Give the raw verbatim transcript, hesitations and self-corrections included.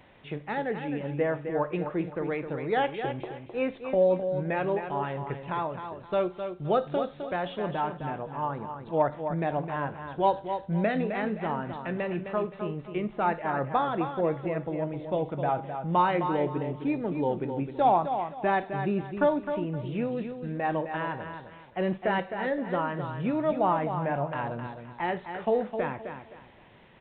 energy and therefore increase the rates of reaction is called metal ion catalysis. So what's so special about metal ions or metal atoms? Well, many enzymes and many proteins inside our body, for example, when we spoke about myoglobin and hemoglobin, we saw that these proteins use metal atoms. And in fact, enzymes utilize metal atoms as cofactors.